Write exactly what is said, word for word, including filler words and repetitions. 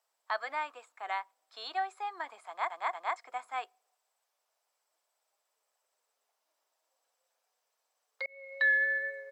危ないですから、黄色い線まで下が下が下がってください。